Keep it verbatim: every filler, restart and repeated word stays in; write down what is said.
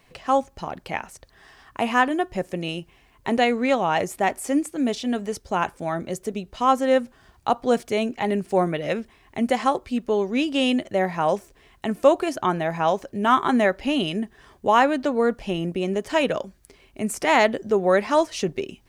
health podcast, I had an epiphany, and I realized that since the mission of this platform is to be positive, uplifting, and informative, and to help people regain their health and focus on their health, not on their pain, why would the word pain be in the title? Instead, the word health should be.